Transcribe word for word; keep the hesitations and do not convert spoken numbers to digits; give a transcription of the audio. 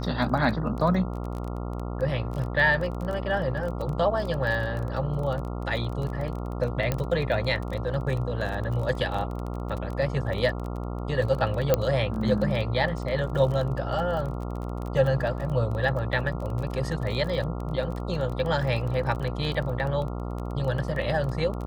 Chẳng hạn bán hàng chất lượng tốt đi. Cửa hàng thật ra mấy mấy cái đó thì nó cũng tốt á, nhưng mà ông mua, tại vì tôi thấy từ bạn tôi có đi rồi nha, bạn tôi nó khuyên tôi là nên mua ở chợ hoặc là cái siêu thị á, chứ đừng có cần phải vô cửa hàng. Bây giờ cửa hàng giá nó sẽ đôn lên cỡ cho nên cỡ khoảng mười mười lăm phần trăm ấy, còn mấy kiểu siêu thị á nó vẫn vẫn tất nhiên là vẫn là hàng hàng thật này kia trăm phần trăm luôn, nhưng mà nó sẽ rẻ hơn xíu.